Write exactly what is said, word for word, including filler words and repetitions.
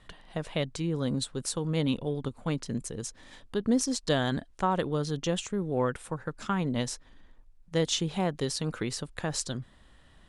have had dealings with so many old acquaintances, but Missus Dunn thought it was a just reward for her kindness that she had this increase of custom.